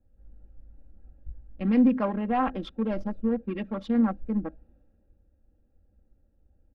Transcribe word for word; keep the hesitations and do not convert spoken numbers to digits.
Hemendik aurrera eskura ezazue Firefoxen azken berri.